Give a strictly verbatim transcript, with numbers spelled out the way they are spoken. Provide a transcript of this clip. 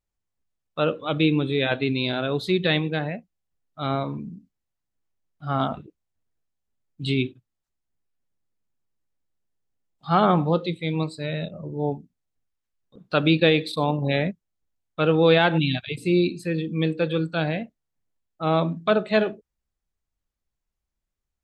पर अभी मुझे याद ही नहीं आ रहा, उसी टाइम का है। अम, हाँ जी। हाँ बहुत ही फेमस है वो। तभी का एक सॉन्ग है, पर वो याद नहीं आ रहा, इसी से मिलता जुलता है। अ, पर खैर।